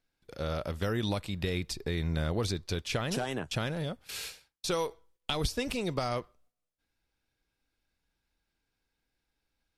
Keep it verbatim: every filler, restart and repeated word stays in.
uh, a very lucky date in, uh, what is it, uh, China? China. China, yeah. So I was thinking about